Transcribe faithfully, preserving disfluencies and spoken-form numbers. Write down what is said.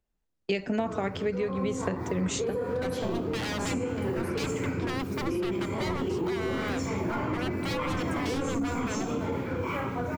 Yakından takip ediyor gibi hissettirmişti.